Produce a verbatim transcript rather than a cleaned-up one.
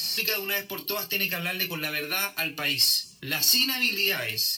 De una vez por todas tiene que hablarle con la verdad al país. Las inhabilidades